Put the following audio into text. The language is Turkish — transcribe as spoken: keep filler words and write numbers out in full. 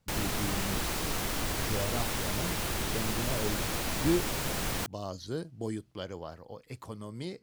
coğrafyanın kendine özgü bazı boyutları var. O ekonomi